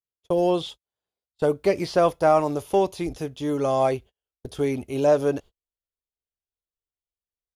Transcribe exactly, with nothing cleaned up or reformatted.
tours. So get yourself down on the fourteenth of July between eleven